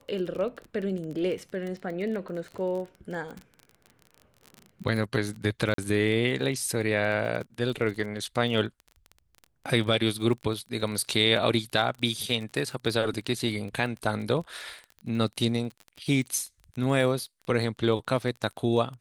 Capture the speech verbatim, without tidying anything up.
el rock, pero en inglés, pero en español no conozco nada. Bueno, pues detrás de la historia del rock en español hay varios grupos, digamos que ahorita vigentes, a pesar de que siguen cantando, no tienen hits nuevos. Por ejemplo, Café Tacuba